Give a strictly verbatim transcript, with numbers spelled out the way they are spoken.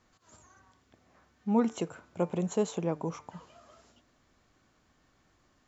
мультик про принцессу лягушку